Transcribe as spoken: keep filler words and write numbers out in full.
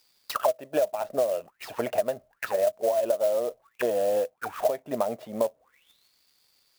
Og det bliver bare sådan noget, selvfølgelig kan man. Så jeg bruger allerede øh, frygtelig mange timer